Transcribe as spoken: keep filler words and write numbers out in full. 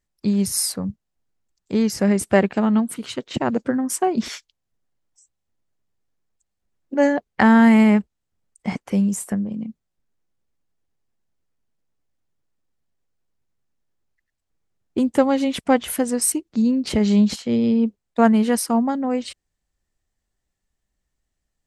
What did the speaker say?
Isso, isso. Eu espero que ela não fique chateada por não sair. Né? Ah, é, é, tem isso também, né? Então a gente pode fazer o seguinte, a gente planeja só uma noite.